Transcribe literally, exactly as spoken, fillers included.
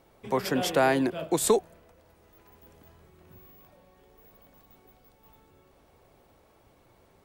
Boschenstein au saut.